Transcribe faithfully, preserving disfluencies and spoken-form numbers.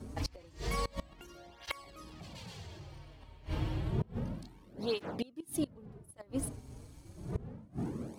ये BBC Urdu service